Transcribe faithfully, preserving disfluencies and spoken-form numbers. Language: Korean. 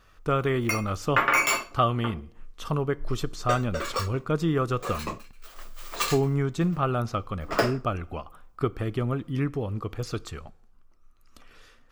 달에 일어나서 다음해인 천오백구십사 년 정월까지 이어졌던 송유진 반란 사건의 발발과 그 배경을 일부 언급했었지요.